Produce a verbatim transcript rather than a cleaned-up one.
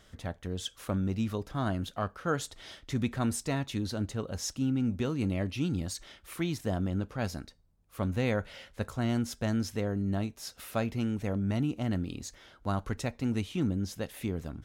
protectors from medieval times are cursed to become statues until a scheming billionaire genius frees them in the present. From there, the clan spends their nights fighting their many enemies while protecting the humans that fear them.